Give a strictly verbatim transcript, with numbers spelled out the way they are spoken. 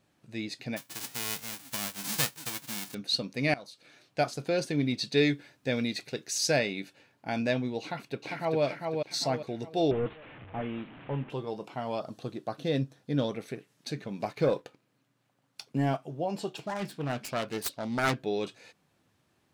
these connectors here in five and six, so we can use them for something else. That's the first thing we need to do. Then we need to click save, and then we will have to power, power cycle the board, that is unplug all the power and plug it back in in order for it to come back up. Now, once or twice when I tried this on my board,